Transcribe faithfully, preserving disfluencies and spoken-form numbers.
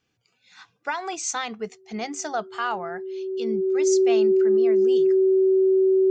Brownlie signed with Peninsula Power in Brisbane Premier League.